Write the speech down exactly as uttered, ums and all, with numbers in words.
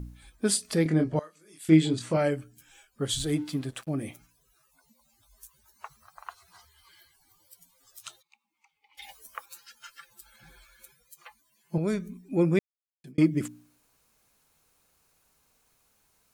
This is taken in part from Ephesians five, verses eighteen to twenty. When we when we meet before